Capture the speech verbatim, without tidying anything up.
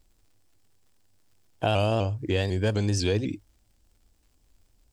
اه يعني ده بالنسبة لي.